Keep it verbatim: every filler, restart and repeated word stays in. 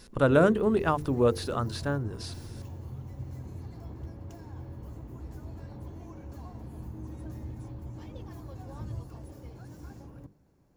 but I learned only afterwards to understand this.